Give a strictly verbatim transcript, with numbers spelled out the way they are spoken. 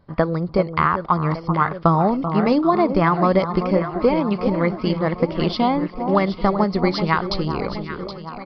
the LinkedIn app on your smartphone, you may want to download it because then you can receive notifications when someone's reaching out to you.